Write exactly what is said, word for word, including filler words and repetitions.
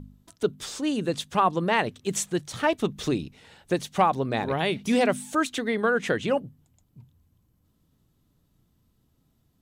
the plea that's problematic. It's the type of plea that's problematic. Right. You had a first-degree murder charge. You don't